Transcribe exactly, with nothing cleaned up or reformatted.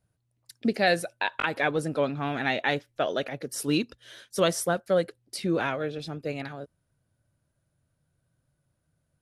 because I, I wasn't going home and I, I felt like I could sleep. So I slept for like two hours or something and I was